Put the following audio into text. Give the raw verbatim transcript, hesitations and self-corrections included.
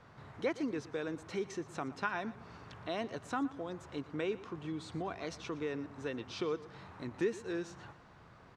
Getting this balance takes it some time, and at some points it may produce more estrogen than it should, and this is